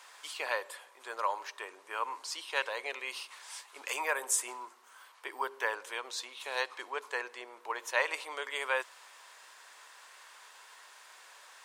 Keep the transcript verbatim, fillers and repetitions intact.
Sicherheit in den Raum stellen. Wir haben Sicherheit eigentlich im engeren Sinn beurteilt. Wir haben Sicherheit beurteilt im polizeilichen möglicherweise.